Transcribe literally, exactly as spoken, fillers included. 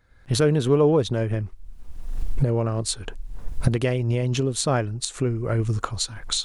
His owners will always know him." No one answered, and again the angel of silence flew over the Cossacks.